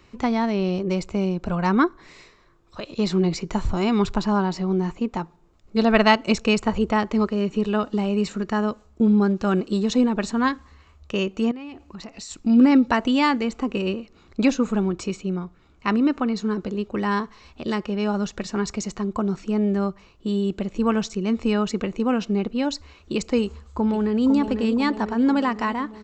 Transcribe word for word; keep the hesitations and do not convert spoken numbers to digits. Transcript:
Ya de, de este programa. Es un exitazo, ¿eh? Hemos pasado a la segunda cita. Yo la verdad es que esta cita, tengo que decirlo, la he disfrutado un montón. Y yo soy una persona que tiene, o sea, es una empatía de esta que yo sufro muchísimo. A mí me pones una película en la que veo a dos personas que se están conociendo y percibo los silencios y percibo los nervios y estoy como una niña pequeña tapándome la cara